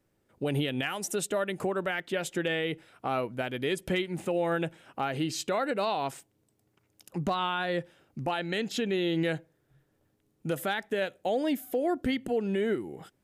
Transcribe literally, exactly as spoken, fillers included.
When he announced the starting quarterback yesterday, uh, that it is Peyton Thorne, uh, he started off by by mentioning the fact that only four people knew